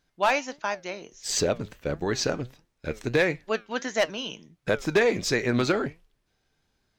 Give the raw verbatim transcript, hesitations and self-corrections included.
Why is it five days? seventh, February seventh. That's the day. What What does that mean? That's the day in, say, in Missouri.